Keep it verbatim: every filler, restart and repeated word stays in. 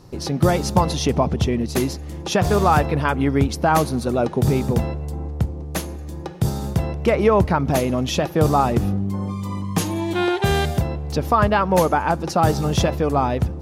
Some great sponsorship opportunities. Sheffield Live can help you reach thousands of local people. Get your campaign on Sheffield Live. To find out more about advertising on Sheffield Live,